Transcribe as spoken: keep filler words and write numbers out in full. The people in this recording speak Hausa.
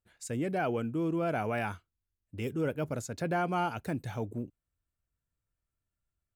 sanye da wando ruwan rawaya da ya ɗora ƙafarsa ta dama a kan ta hagu.